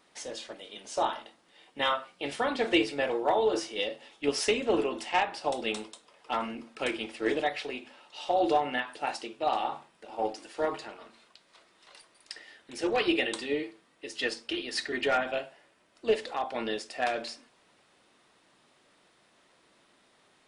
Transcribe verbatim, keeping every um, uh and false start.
access from the inside. Now, in front of these metal rollers here, you'll see the little tabs holding, um, poking through that actually hold on that plastic bar that holds the frog tongue on. And so what you're going to do is just get your screwdriver, lift up on those tabs,